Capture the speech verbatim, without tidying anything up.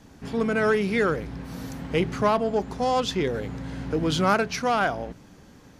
Preliminary hearing, a probable cause hearing. It was not a trial.